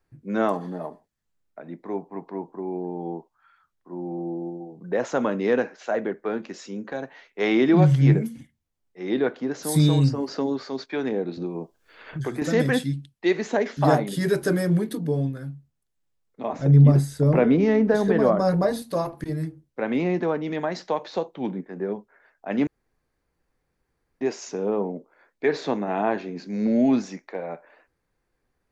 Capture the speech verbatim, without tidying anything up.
Não, não. Ali pro, pro, pro, pro, pro... Dessa maneira, Cyberpunk, assim, cara, é ele e o Akira. Uhum. É ele e o Akira são, são, Sim, são, são, são os pioneiros do... Porque sempre justamente. teve E, e sci-fi, né? Akira também é muito bom, né? A Nossa, Akira, pra animação, mim ainda é o acho que é ma- melhor. ma- mais top, né? Pra mim ainda é o anime mais top, só tudo, entendeu? Animação, personagens, música,